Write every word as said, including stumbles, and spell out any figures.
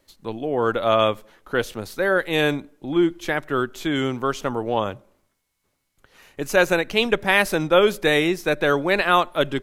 the Lord of Christmas. There in Luke chapter two and verse number one, it says, "And it came to pass in those days that there went out a decree